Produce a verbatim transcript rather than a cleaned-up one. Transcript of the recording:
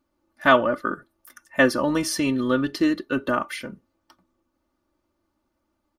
However, has only seen limited adoption.